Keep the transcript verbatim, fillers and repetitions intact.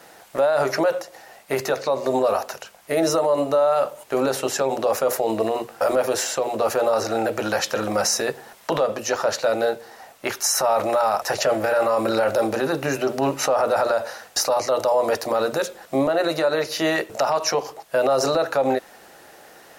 və hökumət ehtiyatlı addımlar atır. Eyni zamanda Dövlət Sosial Müdafiə Fondunun Əmək və Sosial Müdafiə Nazirliyinə birləşdirilməsi, bu da büdcə xərclərinin ixtisarına təkan verən amillərdən biridir. Düzdür, bu sahədə hələ islahatlar davam etməlidir. Mənə elə gəlir ki, daha çox Nazirlər Kabineti